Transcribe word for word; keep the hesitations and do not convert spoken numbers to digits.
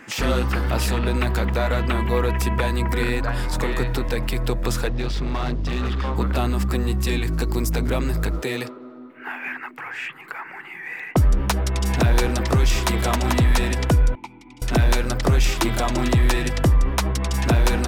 Чё это? Особенно, когда родной город тебя не греет. Сколько тут таких, кто посходил с ума от денег, утону в канителях, как в инстаграмных коктейлях. Наверное, проще никому не верить. Наверное, проще никому не верить. Наверное, проще никому не верить. Наверное,